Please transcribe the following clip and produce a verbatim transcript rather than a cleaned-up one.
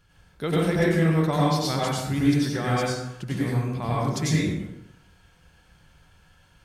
Go to patreon.com slash three history guys to become part of the team.